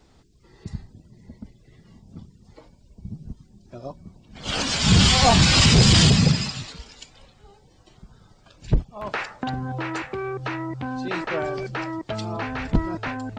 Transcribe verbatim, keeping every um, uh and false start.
Ja. Oh. Oh. She's grabbing. Oh.